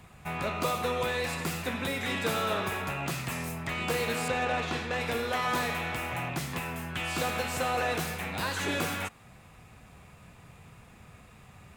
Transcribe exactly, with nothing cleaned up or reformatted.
Above the waist, completely done. Later said I should make a life, something solid I should